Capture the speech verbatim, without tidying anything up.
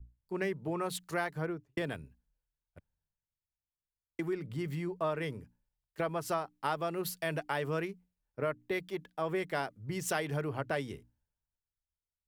कुनै बोनस ट्र्याकहरू थिएनन्। I will give you a ring क्रमशः आबनुस end ivory raw take it अवेका B साइडहरू हटाइए।